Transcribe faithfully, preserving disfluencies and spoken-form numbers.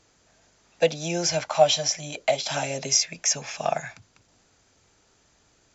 but yields have cautiously edged higher this week so far.